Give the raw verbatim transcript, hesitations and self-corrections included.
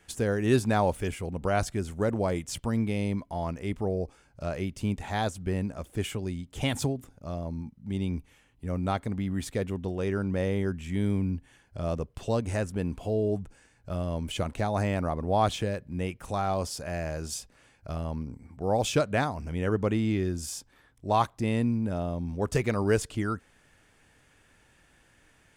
There it is now official. Nebraska's red-white spring game on April uh, eighteenth has been officially canceled, um, meaning you know not going to be rescheduled to later in May or June. Uh, the plug has been pulled. Um, Sean Callahan, Robin Washut, Nate Klaus, as um, we're all shut down. I mean, everybody is locked in. Um, we're taking a risk here.